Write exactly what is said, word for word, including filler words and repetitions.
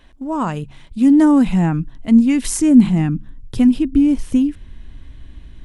Why, you know him, and you've seen him. Can he be a thief?